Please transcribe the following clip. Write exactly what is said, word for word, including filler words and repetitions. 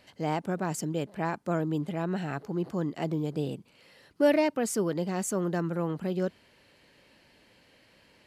และพระบาทสมเด็จพระปรมินทรมหาภูมิพลอดุลยเดชเมื่อแรกประสูตินะคะทรงดำรงพระยศ